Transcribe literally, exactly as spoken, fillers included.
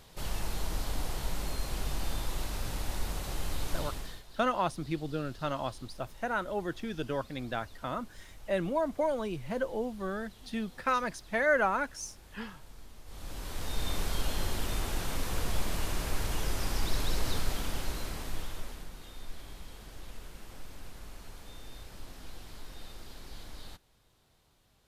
That worked. Ton of awesome people doing a ton of awesome stuff. Head on over to the dorkening dot com, and more importantly, head over to Comics Paradox.